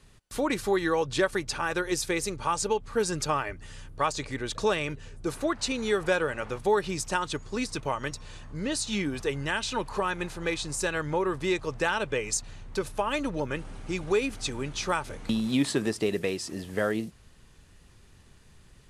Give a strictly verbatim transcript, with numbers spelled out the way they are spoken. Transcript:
forty-four-year-old Jeffrey Tyther is facing possible prison time. Prosecutors claim the fourteen-year veteran of the Voorhees Township Police Department misused a National Crime Information Center motor vehicle database to find a woman he waved to in traffic. The use of this database is very